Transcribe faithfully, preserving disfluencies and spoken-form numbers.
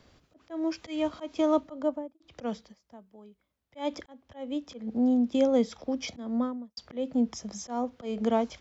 Потому что я хотела поговорить просто с тобой. Пять отправитель, не делай скучно, мама, сплетница в зал поиграть.